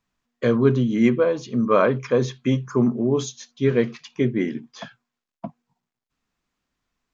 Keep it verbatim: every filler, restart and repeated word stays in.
Er wurde jeweils im Wahlkreis Beckum-Ost direkt gewählt.